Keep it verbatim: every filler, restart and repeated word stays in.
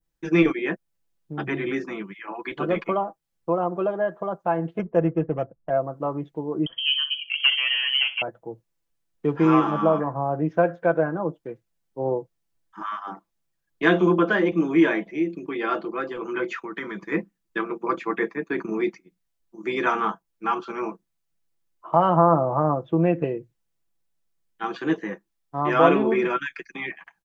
नहीं हुई है, हम्म अभी हम्म। रिलीज नहीं हुई है, होगी तो मतलब देखेंगे। थोड़ा थोड़ा हमको लग रहा है थोड़ा साइंटिफिक तरीके से बताया, मतलब इसको इस पार्ट को, क्योंकि मतलब हाँ हाँ रिसर्च कर रहे हैं ना उस पे तो। हाँ हाँ। यार तुमको पता है एक मूवी आई थी, तुमको याद होगा जब हम लोग छोटे में थे, जब हम लोग बहुत छोटे थे तो एक मूवी थी वीराना, नाम सुने हो? हाँ हाँ हाँ सुने थे। नाम सुने थे? हाँ यार वो बॉलीवुड। वीराना कितनी